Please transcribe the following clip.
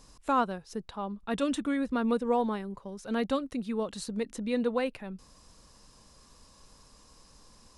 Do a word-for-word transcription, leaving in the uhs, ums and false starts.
Father, said Tom, I don't agree with my mother or my uncles, and I don't think you ought to submit to be under Wakeham.